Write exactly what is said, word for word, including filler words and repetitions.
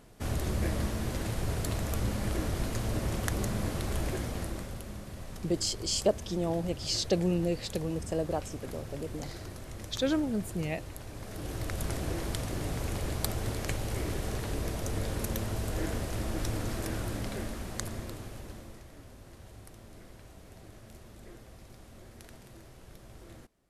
być świadkinią jakichś szczególnych, szczególnych celebracji tego, tego dnia? Szczerze mówiąc nie.